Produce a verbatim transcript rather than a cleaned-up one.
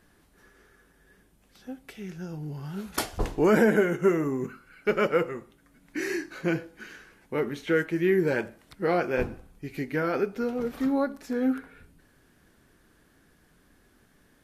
It's okay, little one. Whoa! Won't be stroking you then. Right then, you can go out the door if you want to.